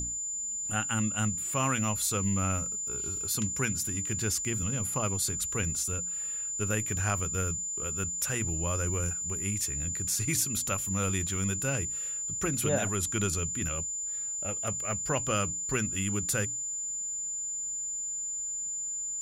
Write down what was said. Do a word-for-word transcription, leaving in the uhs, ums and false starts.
uh, and and firing off some uh, some prints that you could just give them, you know, five or six prints that that they could have at the at the table while they were, were eating, and could see some stuff from earlier during the day. The prints were yeah. never as good as a you know a, a, a proper print that you would take